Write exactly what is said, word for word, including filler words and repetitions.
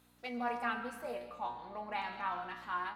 เป็นบริการพิเศษของโรงแรมเรานะคะ